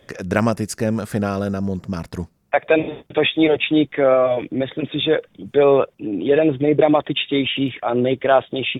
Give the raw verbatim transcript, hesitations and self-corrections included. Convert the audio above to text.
k dramatickém finále na Montmartru? Tak ten letošní ročník, myslím si, že byl jeden z nejdramatičtějších a nejkrásnějších